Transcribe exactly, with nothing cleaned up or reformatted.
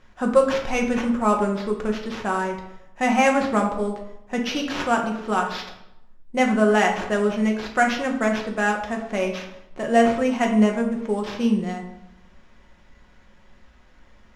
Her books, papers and problems were pushed aside. Her hair was rumpled, her cheeks slightly flushed. Nevertheless, there was an expression of rest about her face that Leslie had never before seen there.